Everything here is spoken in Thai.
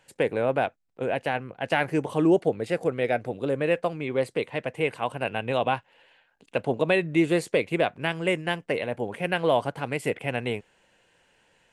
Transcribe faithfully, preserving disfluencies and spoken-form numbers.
respect เลยว่าแบบเอออาจารย์อาจารย์คือเขารู้ว่าผมไม่ใช่คนอเมริกันผมก็เลยไม่ได้ต้องมี respect ให้ประเทศเขาขนาดนั้นนึกออกปะแต่ผมก็ไม่ได้ disrespect ที่แบบนั่งเล่นนั่งเตะอะไรผมแค่นั่งรอเขาทำให้เสร็จแค่นั้นเอง